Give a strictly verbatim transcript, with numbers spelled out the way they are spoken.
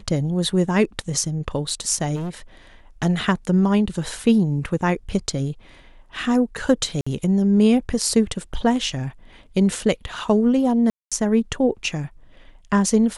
captain was without this impulse to save, and had the mind of a fiend without pity, how could he, in the mere pursuit of pleasure, inflict wholly unnecessary torture, as in